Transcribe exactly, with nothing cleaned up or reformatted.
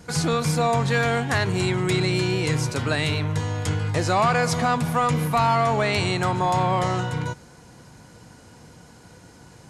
Soldier, and he really is to blame. His orders come from far away no more.